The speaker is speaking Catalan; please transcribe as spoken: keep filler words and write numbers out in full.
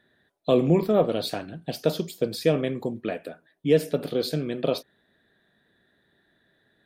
El mur de la drassana està substancialment completa i ha estat recentment restaurat.